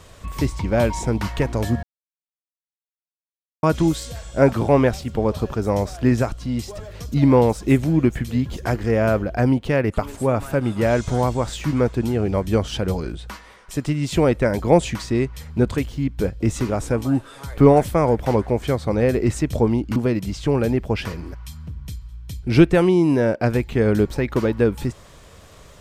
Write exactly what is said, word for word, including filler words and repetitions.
Festival samedi quatorze août. Bonjour à tous, un grand merci pour votre présence, les artistes immenses et vous, le public agréable, amical et parfois familial pour avoir su maintenir une ambiance chaleureuse. Cette édition a été un grand succès, notre équipe, et c'est grâce à vous, peut enfin reprendre confiance en elle et c'est promis, une nouvelle édition l'année prochaine. Je termine avec le Psycho by Dub Festival.